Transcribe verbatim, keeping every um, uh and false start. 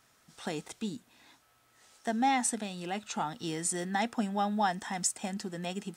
plate B. The mass of an electron is nine point one one times ten to the negative